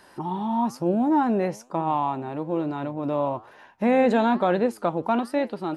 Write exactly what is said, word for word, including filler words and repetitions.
ああ、そうなんですか。なるほど、なるほど。へえ、じゃあなんかあれですか、他の生徒さん